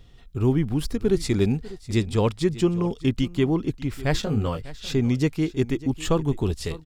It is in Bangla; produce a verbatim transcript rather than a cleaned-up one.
রবি বুঝতে পেরেছিলেন যে, জর্জের জন্য এটি কেবল একটি ফ্যাশন নয়, সে নিজেকে এতে উৎসর্গ করেছে।